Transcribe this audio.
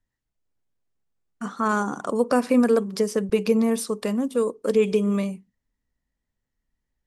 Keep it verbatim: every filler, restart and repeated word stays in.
हाँ, वो काफी मतलब जैसे बिगिनर्स होते हैं ना जो रीडिंग में।